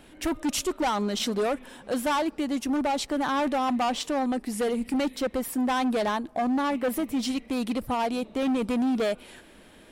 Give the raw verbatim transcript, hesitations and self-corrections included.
çok güçlükle anlaşılıyor. Özellikle de Cumhurbaşkanı Erdoğan başta olmak üzere hükümet cephesinden gelen, onlar gazetecilikle ilgili faaliyetleri nedeniyle